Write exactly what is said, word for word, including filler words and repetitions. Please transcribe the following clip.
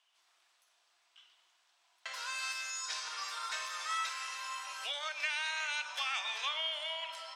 One night while alone.